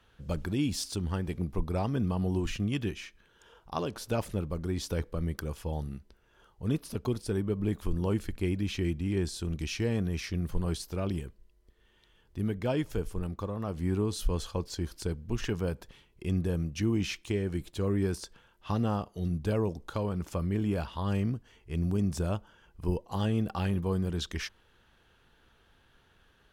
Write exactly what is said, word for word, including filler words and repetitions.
begrüßt zum heutigen Programm in Mameluschen Jiddisch. Alex Daffner begrüßt euch beim Mikrofon. Und jetzt ein kurzer Überblick von läufigen jiddischen Ideen und Geschehnissen von Australien. Die Megeife von dem Coronavirus, was hat sich zerbuschelt in dem Jewish Care Victorious Hannah und Daryl Cohen Familie Heim in Windsor, wo ein Einwohner ist gestorben.